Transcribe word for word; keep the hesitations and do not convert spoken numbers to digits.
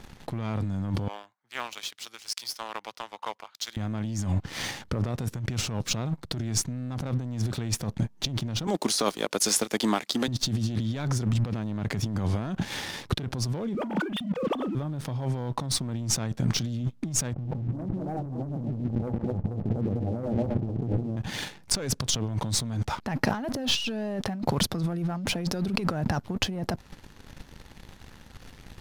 okularny, no bo wiąże się przede wszystkim z tą robotą w okopach, czyli analizą, prawda? To jest ten pierwszy obszar, który jest naprawdę niezwykle istotny. Dzięki naszemu kursowi A P C Strategii Marki będziecie wiedzieli, jak zrobić badanie marketingowe, które pozwoli wam nazywamy fachowo consumer insightem, czyli insight, co jest potrzebą konsumenta. Tak, ale też ten kurs pozwoli wam przejść do drugiego etapu, czyli etap